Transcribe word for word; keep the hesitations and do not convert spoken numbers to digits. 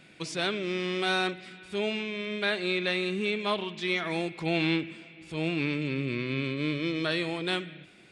مسمى ثم إليه مرجعكم ثم ينبئكم